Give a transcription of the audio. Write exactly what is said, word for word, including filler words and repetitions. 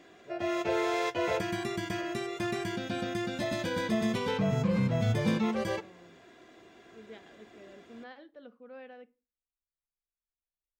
Pues ya, de que al final, te lo juro, era de